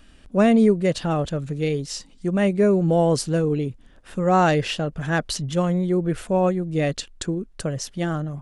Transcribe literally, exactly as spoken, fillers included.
When you get out of the gates, you may go more slowly, for I shall perhaps join you before you get to Torrespiano.